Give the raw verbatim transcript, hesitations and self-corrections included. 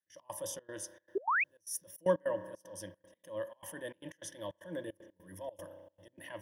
officers, this, the four-barrel pistols in particular, offered an interesting alternative to a revolver. It didn't have